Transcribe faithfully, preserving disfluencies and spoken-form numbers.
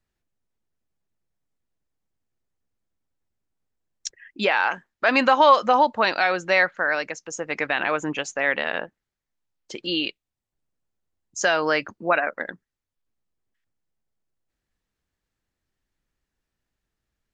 Yeah. I mean, the whole the whole point, I was there for like a specific event. I wasn't just there to to eat. So like whatever.